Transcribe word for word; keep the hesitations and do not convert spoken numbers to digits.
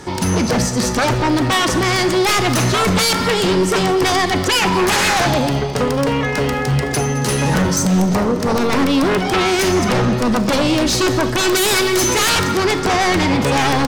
Just a step on the boss man's ladder, but you got dreams he'll never take away. Gotta say no for a lot of your plans, waiting for the day your ship will come in and the tide's gonna turn and it's all